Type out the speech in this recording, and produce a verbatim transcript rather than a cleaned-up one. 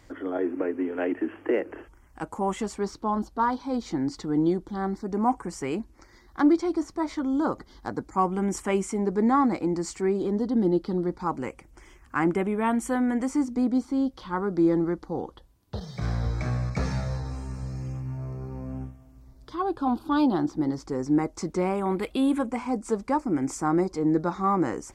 Nationalised by the United States. A cautious response by Haitians to a new plan for democracy. And we take a special look at the problems facing the banana industry in the Dominican Republic. I'm Debbie Ransom, and this is B B C Caribbean Report. CARICOM finance ministers met today on the eve of the Heads of Government Summit in the Bahamas.